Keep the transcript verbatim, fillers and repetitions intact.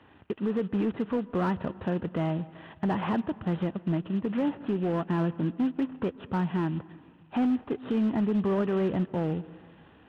It was a beautiful, bright October day, and I had the pleasure of making the dress you wore, Alison, every stitch by hand, hem stitching and embroidery and all.